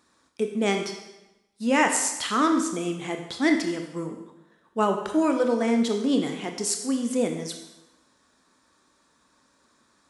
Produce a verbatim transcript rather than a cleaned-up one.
It meant, yes, Tom's name had plenty of room, while poor little Angelina had to squeeze in as